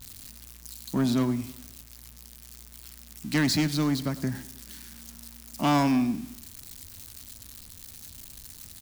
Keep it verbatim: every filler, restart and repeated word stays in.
Where's Zoe? Gary, see if Zoe's back there. Um,